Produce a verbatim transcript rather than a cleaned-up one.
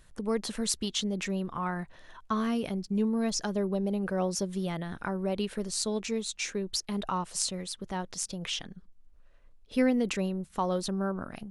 The words of her speech in the dream are, "I and numerous other women and girls of Vienna are ready for the soldiers, troops, and officers without distinction." Here in the dream follows a murmuring.